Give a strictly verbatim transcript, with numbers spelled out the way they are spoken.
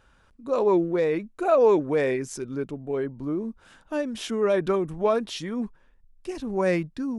"Go away, go away," said Little Boy Blue. "I'm sure I don't want you. Get away, do."